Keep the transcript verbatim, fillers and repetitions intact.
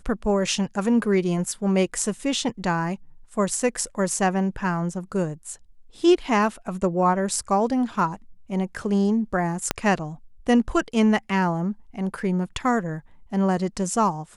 proportion of ingredients will make sufficient dye for six or seven pounds of goods. Heat half of the water scalding hot in a clean brass kettle. Then put in the alum and cream of tartar and let it dissolve.